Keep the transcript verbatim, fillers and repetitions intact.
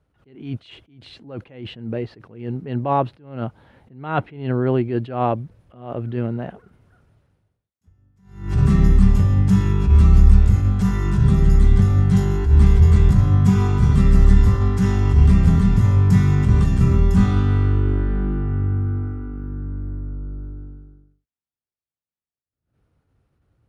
at each each location, basically. And, and Bob's doing, a, in my opinion, a really good job uh, of doing that.